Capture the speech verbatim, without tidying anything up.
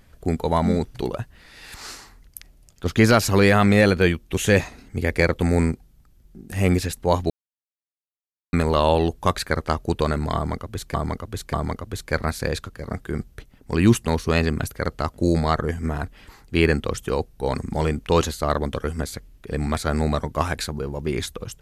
kuinka kova muut tulee. Tuossa kisassa oli ihan mieletön juttu se, mikä kertoi mun henkisestä vahvuudesta. Millä on ollut kaksi kertaa kutonen maailmankapissa, maailmankapissa, maailmankapissa, kerran seiska, kerran kymppi. Mä olin just noussut ensimmäistä kertaa kuumaan ryhmään viisitoista joukkoon. Mä olin toisessa arvontaryhmässä, eli mä sain numeron kahdeksan viisitoista.